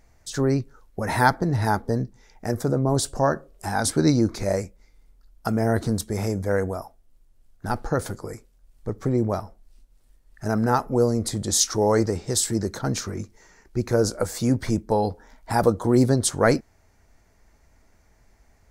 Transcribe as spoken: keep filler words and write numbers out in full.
history. What happened, happened. And for the most part, as with the U K, Americans behave very well. Not perfectly, but pretty well. And I'm not willing to destroy the history of the country because a few people have a grievance right